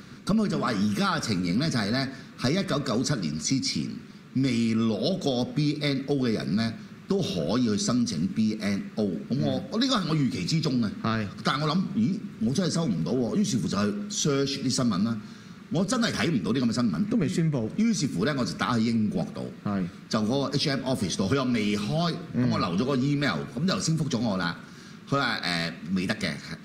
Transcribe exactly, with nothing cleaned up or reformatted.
咁佢就話而家嘅情形咧就係咧喺一九九七年之前未攞過 B N O 嘅人咧都可以去申請 B N O。咁我我呢個係我預期之中嘅。係。但係我諗，咦，我真係收唔到喎。於是乎就去 search 啲新聞啦。我真係睇唔到啲咁嘅新聞，都未宣佈。於是乎咧，我就打去英國度，就嗰個 H M office 度，佢又未開，咁、嗯、我留咗個 email，咁就先覆咗我啦。佢話誒未得嘅。